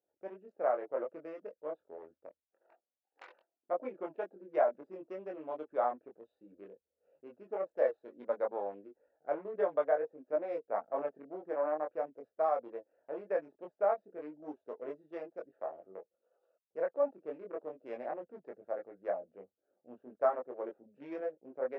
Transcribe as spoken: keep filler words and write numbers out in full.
per registrare quello che vede o ascolta. Ma qui il concetto di viaggio si intende nel modo più ampio possibile. Il titolo stesso, I vagabondi, allude a un vagare senza meta, a una tribù che non ha una pianta stabile, all'idea di spostarsi per il gusto o l'esigenza di farlo. I racconti che il libro contiene hanno tutti a che fare col viaggio. Un sultano che vuole fuggire, un traghetto